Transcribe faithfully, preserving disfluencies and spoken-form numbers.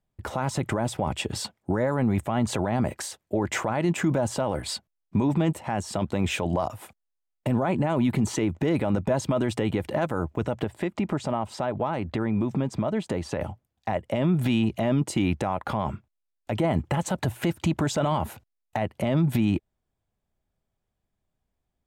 Classic dress watches, rare and refined ceramics, or tried and true bestsellers, Movement has something she'll love. And right now you can save big on the best Mother's Day gift ever with up to fifty percent off site-wide during Movement's Mother's Day sale at M V M T dot com. Again, that's up to fifty percent off at M V.